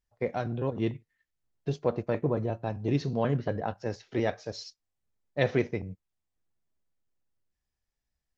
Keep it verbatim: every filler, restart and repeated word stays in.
pakai Android, itu Spotify-ku bajakan. Jadi semuanya bisa diakses, free access, everything.